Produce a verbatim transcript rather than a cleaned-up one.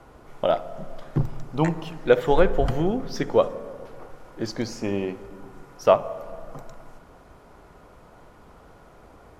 Voilà. Donc, la forêt pour vous, c'est quoi? Est-ce que c'est ça?